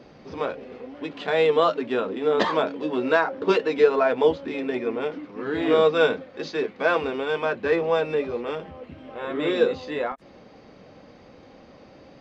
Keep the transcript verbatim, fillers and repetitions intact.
We came up together, you know what I'm saying? We was not put together like most of these niggas, man. For real. You know what I'm saying? This shit family, man. My day one nigga, man. I mean, this shit.